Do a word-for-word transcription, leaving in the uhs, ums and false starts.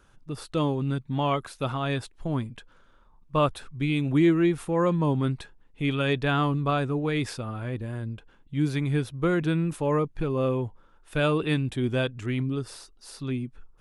the stone that marks the highest point. But, being weary for a moment, he lay down by the wayside, and, using his burden for a pillow, fell into that dreamless sleep.